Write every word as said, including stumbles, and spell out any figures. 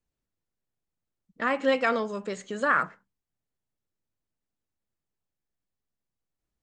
Ai, que legal, não vou pesquisar.